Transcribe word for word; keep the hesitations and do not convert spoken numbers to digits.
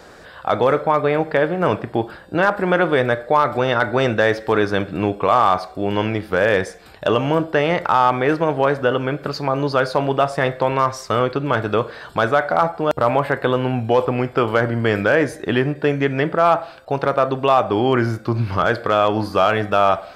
Agora com a Gwen e o Kevin não, tipo, não é a primeira vez, né? Com a Gwen, a Gwen dez, por exemplo, no clássico, no Omniverse, ela mantém a mesma voz dela, mesmo transformada no Zay, só muda assim a entonação e tudo mais, entendeu? Mas a Cartoon, pra mostrar que ela não bota muita verba em Ben dez, eles não têm dinheiro nem pra contratar dubladores e tudo mais, pra usarem da,